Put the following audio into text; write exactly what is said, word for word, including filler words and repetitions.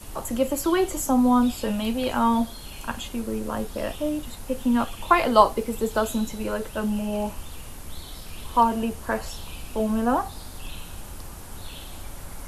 Got to give this away to someone, so maybe I'll actually really like it. Okay, just picking up quite a lot because this does seem to be like a more hardly pressed formula.